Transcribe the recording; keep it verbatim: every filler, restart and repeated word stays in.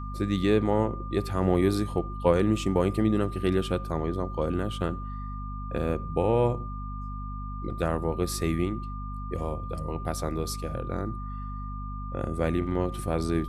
دیگه ما یه تمایزی خب قائل میشیم، با اینکه میدونم که خیلی‌ها شاید تمایز هم قائل نشن، با در واقع سیوینگ یا در واقع پس انداز کردن، ولی ما تو فاز